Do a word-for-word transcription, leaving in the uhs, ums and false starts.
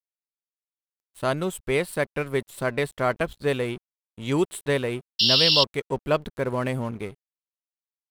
ਸਾਨੂੰ space sector ਵਿੱਚ ਸਾਡੇ ਸਟਾਰਟਅੱਪਸ ਦੇ ਲਈ, ਯੂਥਸ ਦੇ ਲਈ ਨਵੇਂ ਮੌਕੇ ਉਪਲਬਧ ਕਰਵਾਉਣੇ ਹੋਣਗੇ।